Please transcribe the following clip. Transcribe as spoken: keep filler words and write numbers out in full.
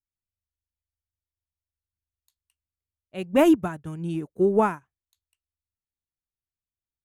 Ẹ̀gbẹ́ Ìbàdàn ni Èkó wà.